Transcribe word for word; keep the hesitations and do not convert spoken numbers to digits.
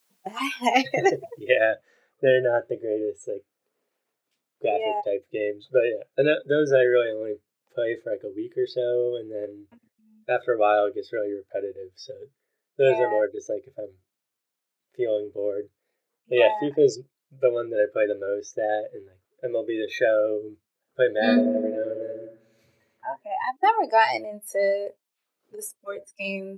bad. Yeah, they're not the greatest like graphic yeah. type games, but yeah, and th- those I really only play for like a week or so, and then mm-hmm. after a while it gets really repetitive. So those yeah. are more just like if I'm feeling bored. But yeah, yeah FIFA's the one that I play the most at, and like M L B The Show, play Madden mm-hmm. every now and then. Okay, I've never gotten into the sports games